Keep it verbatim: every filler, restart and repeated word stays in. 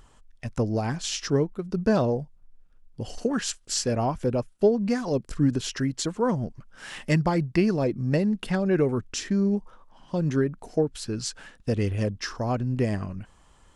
At the last stroke of the bell, the horse set off at a full gallop through the streets of Rome, and by daylight men counted over two hundred corpses that it had trodden down.